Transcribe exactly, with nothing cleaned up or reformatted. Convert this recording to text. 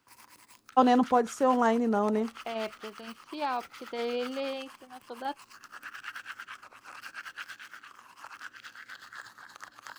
Né? Não pode ser online, não, né? É presencial, porque daí ele ensina toda